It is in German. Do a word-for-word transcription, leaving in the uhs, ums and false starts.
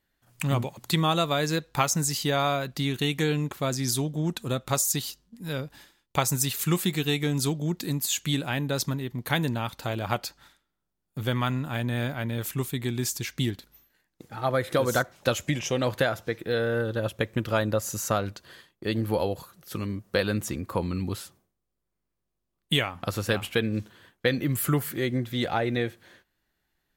Ja, aber optimalerweise passen sich ja die Regeln quasi so gut oder passt sich, äh, passen sich fluffige Regeln so gut ins Spiel ein, dass man eben keine Nachteile hat, wenn man eine, eine fluffige Liste spielt. Ja, aber ich glaube, das, da, da spielt schon auch der Aspekt, äh, der Aspekt mit rein, dass es halt irgendwo auch zu einem Balancing kommen muss. Ja. Also selbst ja. wenn, wenn im Fluff irgendwie eine